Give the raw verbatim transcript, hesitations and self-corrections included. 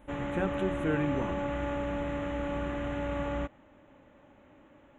Chapter thirty-one.